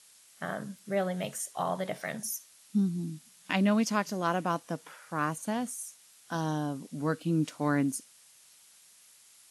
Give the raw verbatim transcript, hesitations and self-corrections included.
um, really makes all the difference. Mm-hmm. I know we talked a lot about the process of working towards